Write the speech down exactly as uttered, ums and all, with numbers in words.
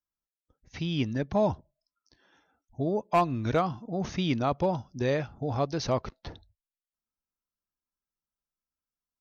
Fine på. Hun angret og fina på det hun hadde sagt.